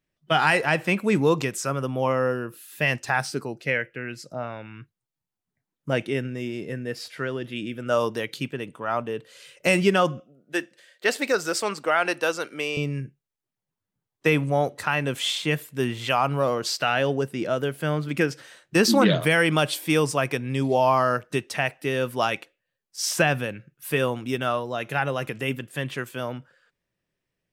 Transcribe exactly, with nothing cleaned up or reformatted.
But I, I think we will get some of the more fantastical characters, um, like in the in this trilogy, even though they're keeping it grounded. And you know, the just because this one's grounded doesn't mean they won't kind of shift the genre or style with the other films, because this one yeah. very much feels like a noir detective, like Seven film, you know, like kind of like a David Fincher film.